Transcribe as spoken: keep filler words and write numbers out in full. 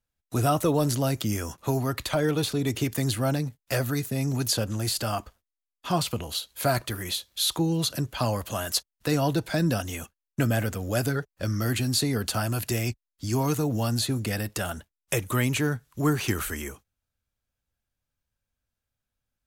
Without the ones like you, who work tirelessly to keep things running, everything would suddenly stop. Hospitals, factories, schools, and power plants, they all depend on you. No matter the weather, emergency, or time of day, you're the ones who get it done. At Grainger, we're here for you.